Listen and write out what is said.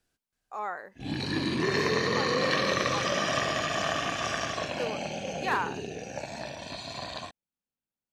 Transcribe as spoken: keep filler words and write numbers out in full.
are. So, yeah.